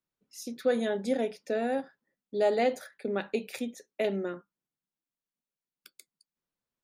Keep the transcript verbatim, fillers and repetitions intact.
Citoyen directeur, la lettre que m'a écrite M.